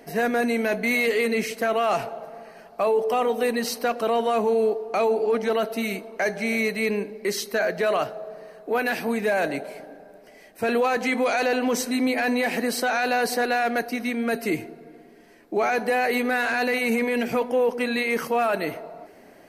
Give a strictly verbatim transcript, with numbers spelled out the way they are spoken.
ثمن مبيع اشتراه أو قرض استقرضه أو أجرة أجير استأجره ونحو ذلك. فالواجب على المسلم أن يحرص على سلامة ذمته وأداء ما عليه من حقوق لإخوانه،